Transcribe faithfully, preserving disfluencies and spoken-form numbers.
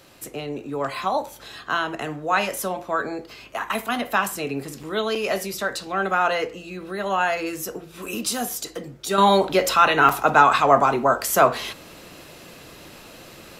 in your health um, and why it's so important. I find it fascinating because really, as you start to learn about it, you realize we just don't get taught enough about how our body works. So